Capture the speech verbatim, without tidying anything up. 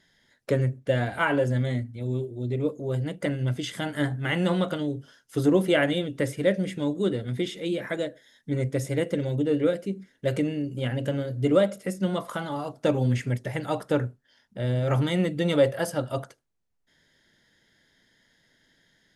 كانت آه، اعلى زمان، ودلوقتي وهناك كان مفيش خنقه، مع ان هم كانوا في ظروف يعني ايه، التسهيلات مش موجوده، مفيش اي حاجه من التسهيلات اللي موجوده دلوقتي، لكن يعني كانوا دلوقتي تحس ان هم في خنقه اكتر ومش مرتاحين اكتر، آه، رغم ان الدنيا بقت اسهل اكتر.